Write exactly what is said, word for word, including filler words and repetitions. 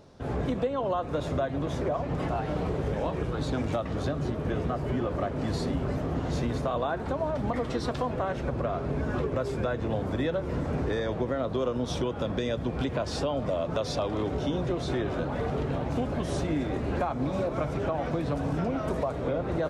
E bem ao lado da cidade industrial, tá, em obras, nós temos já duzentas empresas na fila para aqui se, se instalar. Então, é uma notícia fantástica para a cidade de Londrina. É, o governador anunciou também a duplicação da, da Saúl Elquinde, ou seja, tudo se caminha para ficar uma coisa muito bacana e a